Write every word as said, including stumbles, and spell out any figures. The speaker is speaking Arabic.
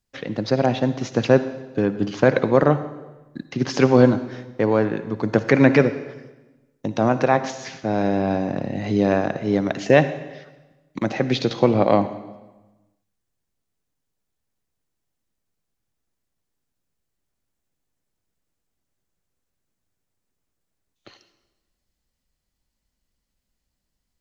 انت مسافر عشان تستفاد ب- بالفرق بره، تيجي تصرفه هنا. هو كنت تفكيرنا كده، انت عملت العكس، فهي هي مأساة ما تحبش تدخلها. اه.